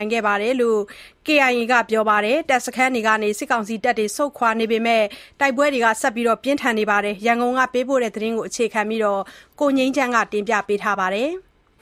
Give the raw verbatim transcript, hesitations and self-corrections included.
ခဲ့ပါတယ်လို့ ကေအိုင်အေ ကပြောပါတယ်။တပ်စခန်းတွေကနေစစ်ကောင်စီတပ်တွေဆုတ်ခွာနေပေမဲ့တိုက်ပွဲတွေကဆက်ပြီးပြင်းထန်နေပါတယ်။ရန်ကုန်ကပေးပို့တဲ့သတင်းကိုအခြေခံပြီးကိုငိမ့်ချမ်းကတင်ပြပေးထားပါတယ်။